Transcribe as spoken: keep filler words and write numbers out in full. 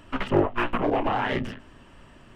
So, apropos Wahrheit.